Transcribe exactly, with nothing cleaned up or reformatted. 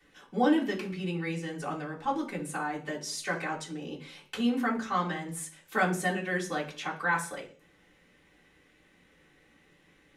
One of the competing reasons on the Republican side that struck out to me came from comments from senators like Chuck Grassley.